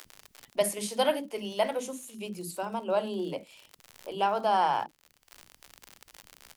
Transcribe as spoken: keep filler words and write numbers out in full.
بس مش لدرجة اللي أنا باشوفه في الفيديوز فاهمة؟ اللي هو ال اللي أقعد أ